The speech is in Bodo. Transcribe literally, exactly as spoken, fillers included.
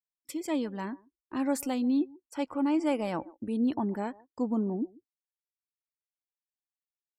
थि जायोब्ला, आर'जलाइनि सायख'नाय जायगायाव बेनि अनगा गुबुन मुं